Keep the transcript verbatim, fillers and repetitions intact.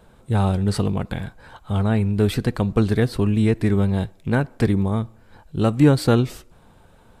யாருன்னு சொல்ல மாட்டேன். ஆனால் இந்த விஷயத்த கம்பல்சரியாக சொல்லியே தருவேங்க. என்ன தெரியுமா? Love your self,